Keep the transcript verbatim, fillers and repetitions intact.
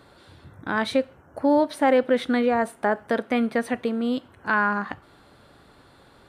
असे खूप सारे प्रश्न जे असतात तर त्यांच्यासाठी मी